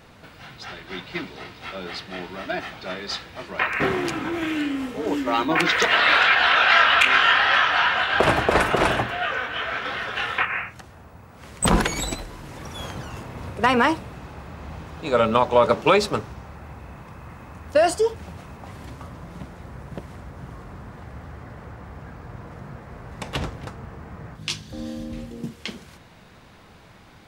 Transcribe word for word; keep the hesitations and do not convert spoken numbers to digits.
as they rekindled those more romantic days of rugby. More drama was... G'day, mate. You got a knock like a policeman. Thirsty?